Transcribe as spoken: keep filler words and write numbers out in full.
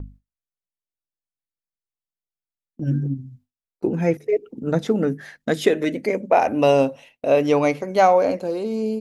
Ừ. Cũng hay phết, nói chung là nói chuyện với những cái bạn mà ờ, nhiều ngành khác nhau ấy anh thấy